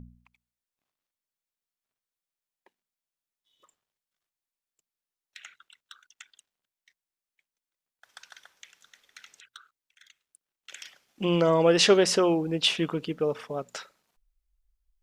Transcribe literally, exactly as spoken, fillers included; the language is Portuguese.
Não, mas deixa eu ver se eu identifico aqui pela foto.